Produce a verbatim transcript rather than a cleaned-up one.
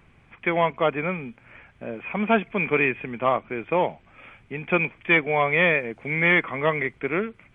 국제공항까지는 삼사십 분 거리에 있습니다. 그래서 인천국제공항에 국내외 관광객들을